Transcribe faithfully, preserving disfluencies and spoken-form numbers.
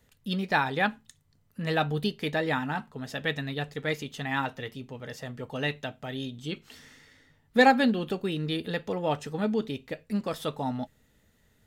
In Italia, nella boutique italiana, come sapete negli altri paesi ce n'è altre, tipo per esempio Coletta a Parigi, verrà venduto quindi l'Apple Watch come boutique in Corso Como.